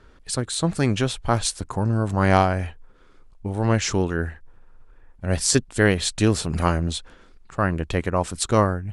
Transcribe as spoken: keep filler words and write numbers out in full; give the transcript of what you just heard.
It's like something just past the corner of my eye, over my shoulder, and I sit very still sometimes, trying to take it off its guard.